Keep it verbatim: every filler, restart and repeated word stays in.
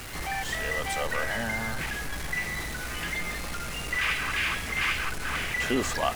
See what's over here. Two fly.